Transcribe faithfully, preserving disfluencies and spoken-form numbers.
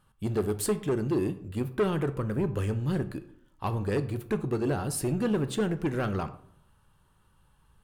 இந்த வெப்சைட்ல இருந்து கிஃப்ட் ஆர்டர் பண்ணவே பயமா இருக்கு. அவங்க கிஃப்ட்டுக்கு பதிலா செங்கல்ல வச்சு அனுப்பிடுறாங்களாம்.